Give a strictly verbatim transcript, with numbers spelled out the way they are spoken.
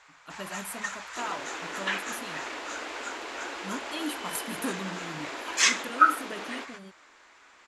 apesar de ser uma capital. Então, tipo assim, não tem espaço para todo mundo. O trânsito daqui com